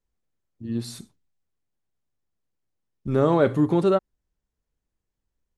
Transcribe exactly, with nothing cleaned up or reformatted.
Isso. Não, é por conta da.